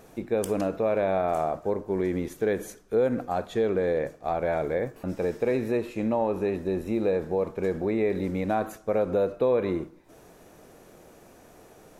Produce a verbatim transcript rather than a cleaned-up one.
Că vânătoarea porcului mistreț în acele areale, între treizeci și nouăzeci de zile vor trebui eliminați prădătorii